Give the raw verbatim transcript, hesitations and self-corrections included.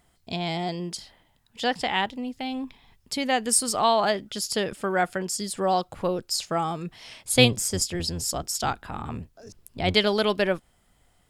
And would you like to add anything to that? This was all, uh, just to for reference, these were all quotes from Saints, Sisters, and Sluts dot com. I did a little bit of